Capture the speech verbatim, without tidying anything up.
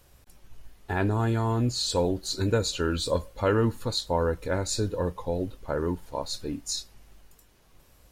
Anions, salts, and esters of pyrophosphoric acid are called pyrophosphates.